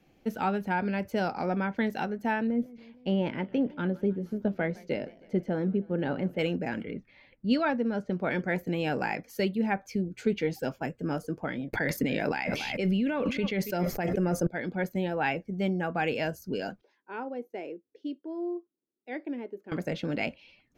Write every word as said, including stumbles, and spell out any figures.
this all the time, and I tell all of my friends all the time this. And I think honestly, this is the first step to telling people no and setting boundaries. You are the most important person in your life. So you have to treat yourself like the most important person in your life. If you don't treat yourself like the most important person in your life, then nobody else will. I always say people, Eric and I had this conversation one day.